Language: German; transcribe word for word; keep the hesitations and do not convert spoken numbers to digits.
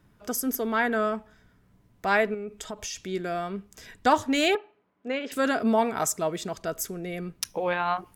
Das sind so meine beiden Top-Spiele. Doch, nee, nee, ich würde Among Us, glaube ich, noch dazu nehmen. Oh ja.